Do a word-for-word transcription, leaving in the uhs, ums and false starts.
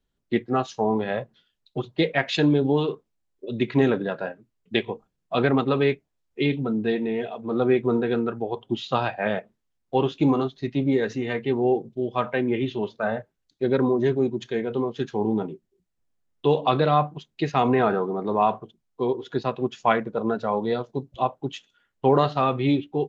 कितना स्ट्रांग है, उसके एक्शन में वो दिखने लग जाता है। देखो, अगर मतलब एक एक बंदे ने अब मतलब एक बंदे के अंदर बहुत गुस्सा है, और उसकी मनोस्थिति भी ऐसी है कि वो वो हर टाइम यही सोचता है कि अगर मुझे कोई कुछ कहेगा तो मैं उसे छोड़ूंगा नहीं। तो अगर आप उसके सामने आ जाओगे, मतलब आप उसको उसके साथ कुछ फाइट करना चाहोगे, या उसको आप कुछ थोड़ा सा भी उसको